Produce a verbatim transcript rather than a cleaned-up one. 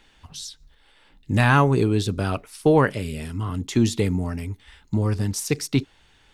Now it was about four a.m. on Tuesday morning, more than sixty